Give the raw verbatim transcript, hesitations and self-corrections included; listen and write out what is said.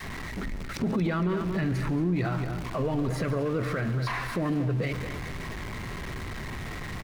Fukuyama and Furuya, along with several other friends, formed the band.